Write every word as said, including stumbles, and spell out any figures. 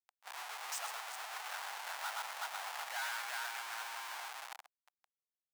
bisa